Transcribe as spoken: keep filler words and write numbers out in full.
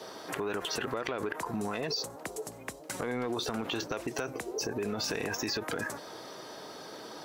poder observarla, a ver cómo es. A mí me gusta mucho este hábitat, se ve, no sé, así súper